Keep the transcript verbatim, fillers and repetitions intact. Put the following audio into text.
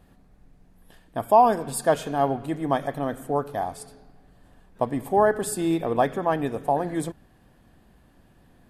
Now, following the discussion, I will give you my economic forecast. But before I proceed, I would like to remind you that the following views are